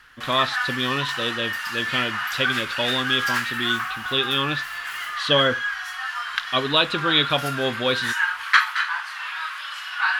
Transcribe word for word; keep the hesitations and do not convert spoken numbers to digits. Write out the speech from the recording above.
Cast, to be honest, they, they've they've kind of taken their toll on me, if I'm to be completely honest. So I would like to bring a couple more voices.